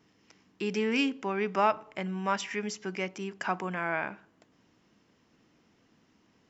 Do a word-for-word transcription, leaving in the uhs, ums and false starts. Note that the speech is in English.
Idili Boribap and Mushroom Spaghetti Carbonara